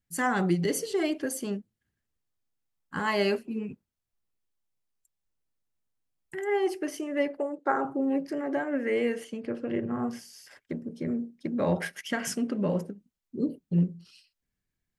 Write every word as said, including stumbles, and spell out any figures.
sabe? Desse jeito, assim. Ai, aí eu fui. É, tipo assim, veio com um papo muito nada a ver, assim, que eu falei, nossa, que, que, que bosta, que assunto bosta. Enfim.